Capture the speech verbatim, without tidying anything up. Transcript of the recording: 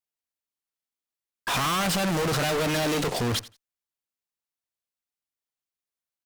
हाँ sir, mood खराब करने वाली तो खोज